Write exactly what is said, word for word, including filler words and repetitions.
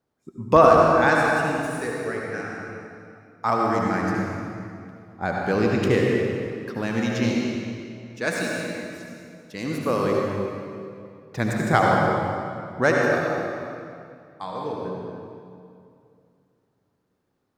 But as the teams sit right now, I will read my team. I have Billy the Kid, Calamity Jane, Jesse James, James Bowie, Tense Catalog, Red Cloud, Olive Open,